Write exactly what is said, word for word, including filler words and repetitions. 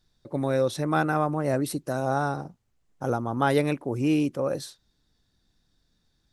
Como de dos semanas vamos allá a visitar a, a la mamá allá en el Cují y todo eso.